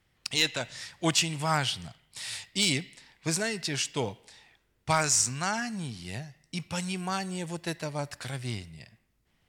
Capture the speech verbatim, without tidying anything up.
И это очень важно. И вы знаете, что познание и понимание вот этого откровения,